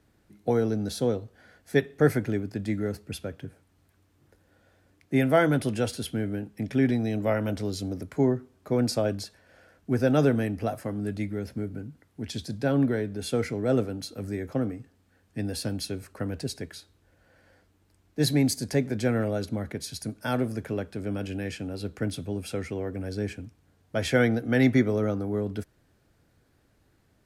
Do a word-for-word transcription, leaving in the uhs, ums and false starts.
oil in the soil, fit perfectly with the degrowth perspective. The environmental justice movement, including the environmentalism of the poor, coincides with another main platform of the degrowth movement, which is to downgrade the social relevance of the economy in the sense of chromatistics. This means to take the generalized market system out of the collective imagination as a principle of social organization, by showing that many people around the world